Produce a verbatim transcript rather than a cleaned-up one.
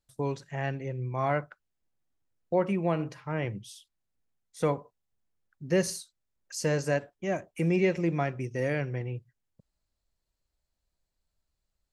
Gospels and in Mark forty-one times. So this says that, yeah, immediately might be there, and many